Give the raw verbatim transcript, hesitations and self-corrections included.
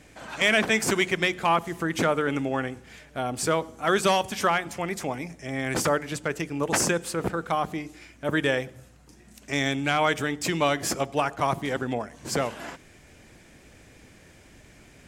And I think so we could make coffee for each other in the morning. Um, so I resolved to try it in twenty twenty, and I started just by taking little sips of her coffee every day. And now I drink two mugs of black coffee every morning. So